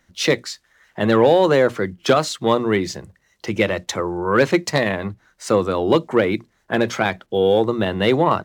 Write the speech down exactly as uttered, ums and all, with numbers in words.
chicks, and they're all there for just one reason, to get a terrific tan so they'll look great and attract all the men they want.